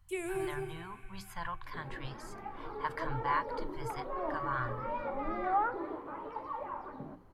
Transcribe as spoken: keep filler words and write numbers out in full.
from their new resettled countries have come back to visit Galan.